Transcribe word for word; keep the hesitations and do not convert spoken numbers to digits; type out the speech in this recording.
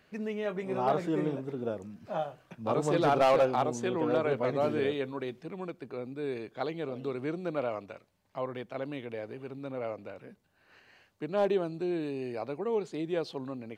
இருந்தீங்க அப்படிங்கிறது அரசியல் இருந்திருக்கிறாரு. அரசியல் அரசியல் உள்ளார. அதாவது என்னுடைய திருமணத்துக்கு வந்து கலைஞர் வந்து ஒரு விருந்தினராக வந்தார். அவருடைய தலைமை கிடையாது, விருந்தினராக வந்தார். பின்னாடி வந்து அதை கூட ஒரு செய்தியாக சொல்லணும்னு நினைக்கிறேன்.